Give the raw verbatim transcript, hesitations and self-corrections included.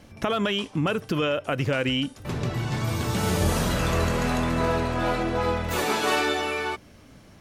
தலைமை மருத்துவ அதிகாரி.